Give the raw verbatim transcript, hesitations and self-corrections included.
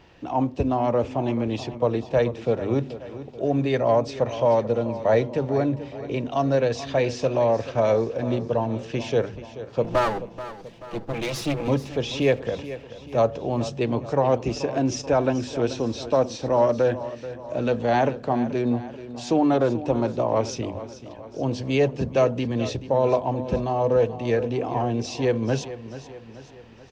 amptenare van die munisipaliteit verhoed om die raadsvergadering by te woon en ander is gijslaar gehou in die Bram Fischer gebou. Die polisie moet verseker dat ons demokratiese instellings soos ons stadsrade hulle werk kan doen sonder intimidasie. Ons weet dat die munisipale amptenare deur die A N C mis